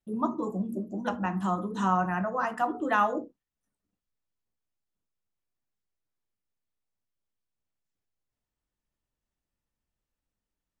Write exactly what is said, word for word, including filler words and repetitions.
tôi mất tôi cũng cũng cũng lập bàn thờ tôi thờ nè, đâu có ai cấm tôi đâu.